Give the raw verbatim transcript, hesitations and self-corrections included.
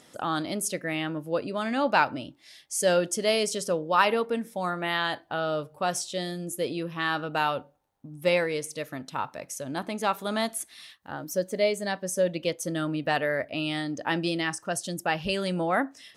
on Instagram of what you want to know about me. So today is just a wide open format of questions that you have about various different topics. So nothing's off limits. Um, so today's an episode to get to know me better. And I'm being asked questions by Haley Moore,